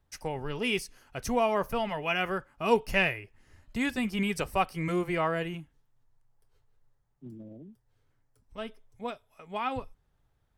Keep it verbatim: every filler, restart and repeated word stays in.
release, a two-hour film or whatever, okay. Do you think he needs a fucking movie already? No. Like, what? Why?